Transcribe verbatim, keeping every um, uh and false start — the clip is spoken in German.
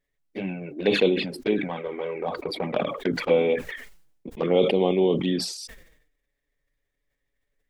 ein lächerliches Bild, meiner Meinung nach, dass man da abgibt, weil man hört immer nur, wie es